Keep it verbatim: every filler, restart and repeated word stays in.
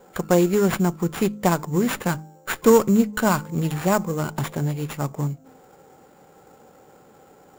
появилась на пути так быстро, что никак нельзя было остановить вагон.